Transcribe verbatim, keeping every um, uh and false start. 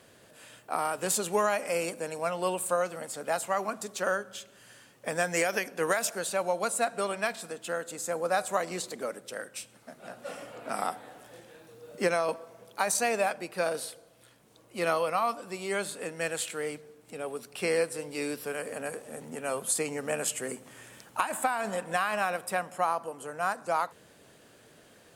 Uh, this is where I ate. Then he went a little further and said, that's where I went to church. And then the other, the rescuer said, well, what's that building next to the church? He said, well, that's where I used to go to church. uh, you know, I say that because, you know, in all the years in ministry, you know, with kids and youth and, and, and you know, senior ministry, I find that nine out of ten problems are not doctrinal.